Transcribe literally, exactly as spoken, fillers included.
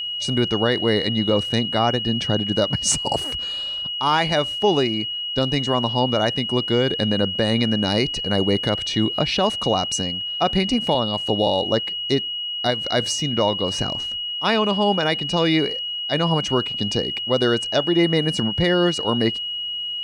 Some do it the right way, and you go, thank God I didn't try to do that myself. I have fully done things around the home that I think look good, and then a bang in the night, and I wake up to a shelf collapsing, a painting falling off the wall. Like it, I've I've seen it all go south. I own a home, and I can tell you, I know how much work it can take, whether it's everyday maintenance and repairs or making